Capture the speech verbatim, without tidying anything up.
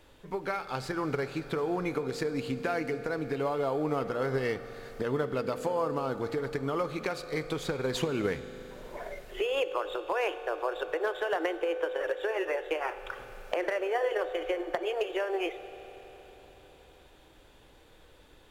época hacer un registro único que sea digital, que el trámite lo haga uno a través de, de alguna plataforma, de cuestiones tecnológicas, esto se resuelve. Sí, por supuesto, por supuesto, no solamente esto se resuelve, o sea, en realidad de los sesenta mil millones